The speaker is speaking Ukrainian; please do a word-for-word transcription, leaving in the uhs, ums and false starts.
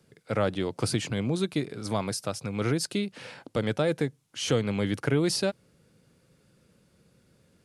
радіо класичної музики. З вами Стас Немержицький. Пам'ятаєте, щойно ми відкрилися.